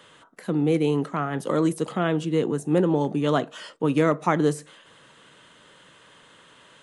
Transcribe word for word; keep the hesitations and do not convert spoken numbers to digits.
committing crimes, or at least the crimes you did was minimal, but you're like, well, you're a part of this